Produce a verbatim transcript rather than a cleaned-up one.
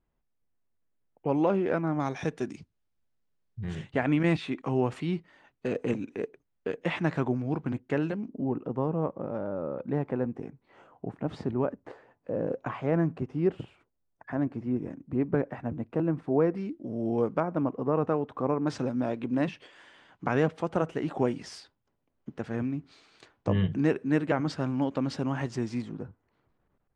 والله انا مع الحتة دي. مم. يعني ماشي، هو في آه، ال... آه، احنا كجمهور بنتكلم، والإدارة آه، ليها كلام تاني. وفي نفس الوقت آه، احيانا كتير احيانا كتير يعني بيبقى احنا بنتكلم في وادي، وبعد ما الإدارة تاخد قرار مثلا ما يعجبناش، بعدها بفترة تلاقيه كويس. انت فاهمني؟ طب مم. نر... نرجع مثلا لنقطة، مثلا واحد زي زيزو ده.